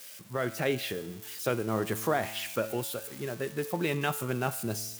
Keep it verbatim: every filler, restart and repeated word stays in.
rotation so that Norwich are fresh, but also, you know, there's probably enough of enoughness